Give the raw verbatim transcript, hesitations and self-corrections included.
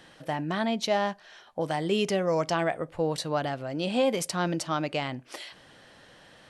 their manager or their leader or direct report or whatever. And you hear this time and time again.